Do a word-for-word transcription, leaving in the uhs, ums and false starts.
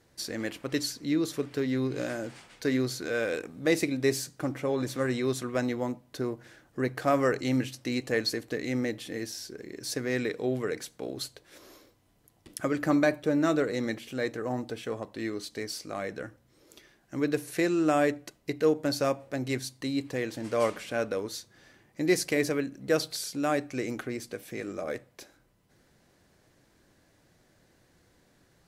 image, but it's useful to use uh, to use uh, basically this control is very useful when you want to recover image details if the image is severely overexposed. I will come back to another image later on to show how to use this slider. And with the fill light, it opens up and gives details in dark shadows. In this case I will just slightly increase the fill light.